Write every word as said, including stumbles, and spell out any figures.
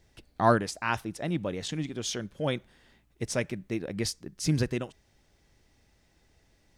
artists, athletes, anybody. As soon as you get to a certain point, it's like it, they, I guess it seems like they don't